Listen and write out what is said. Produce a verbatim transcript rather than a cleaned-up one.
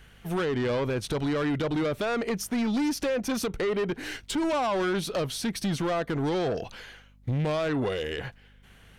Radio, that's W R U W F M. It's the least anticipated two hours of sixties rock and roll. My Way.